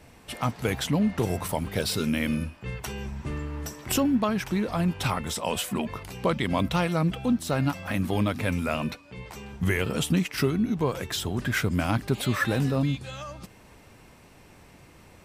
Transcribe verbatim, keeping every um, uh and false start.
Abwechslung Druck vom Kessel nehmen. Zum Beispiel ein Tagesausflug, bei dem man Thailand und seine Einwohner kennenlernt. Wäre es nicht schön, über exotische Märkte zu schlendern?